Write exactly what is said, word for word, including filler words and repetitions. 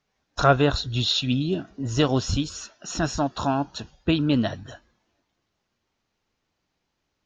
Traverse du Suire, zéro six, cinq cent trente Peymeinade